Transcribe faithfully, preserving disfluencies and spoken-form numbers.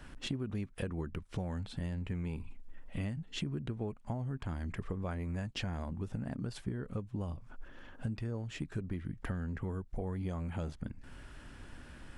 She would leave Edward to Florence and to me, and she would devote all her time to providing that child with an atmosphere of love until she could be returned to her poor young husband.